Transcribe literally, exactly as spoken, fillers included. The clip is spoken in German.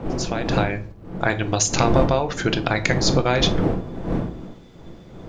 zwei Teilen, einen Mastaba-Bau für den Eingangsbereich